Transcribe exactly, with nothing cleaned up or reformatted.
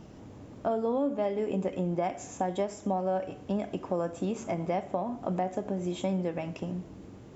A lower value in the index suggests smaller inequalities and therefore a better position in the ranking.